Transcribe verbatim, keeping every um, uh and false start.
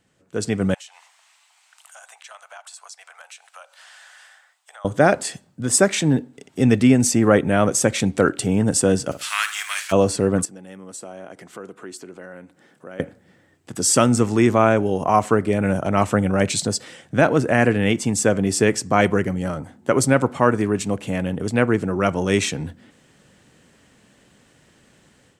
Doesn't even mention, I think John the Baptist wasn't even mentioned, but you know, that, the section in the D and C right now, that's section thirteen, that says, upon you, my fellow servants, in the name of Messiah, I confer the priesthood of Aaron, right? That the sons of Levi will offer again an, an offering in righteousness. That was added in eighteen seventy-six by Brigham Young. That was never part of the original canon. It was never even a revelation.